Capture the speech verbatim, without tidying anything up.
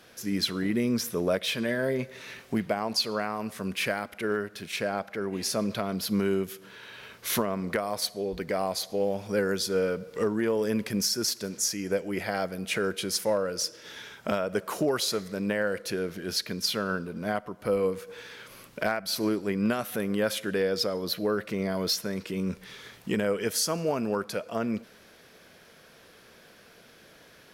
These readings, the lectionary, we bounce around from chapter to chapter. We sometimes move from gospel to gospel. There's a, a real inconsistency that we have in church as far as uh, the course of the narrative is concerned. And apropos of absolutely nothing, yesterday as I was working, I was thinking, you know, if someone were to un